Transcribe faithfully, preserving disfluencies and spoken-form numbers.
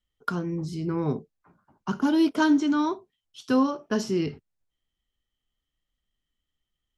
感じの、明るい感じの人だし、